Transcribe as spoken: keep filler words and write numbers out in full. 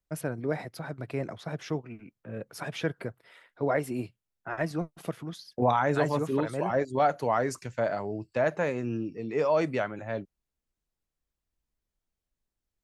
مثلا لواحد صاحب مكان او صاحب شغل، آه، صاحب شركه، هو عايز ايه؟ عايز يوفر فلوس، وعايز عايز اوفر يوفر فلوس عماله. وعايز وقت وعايز كفاءة، والتلاتة الاي اي بيعملها له.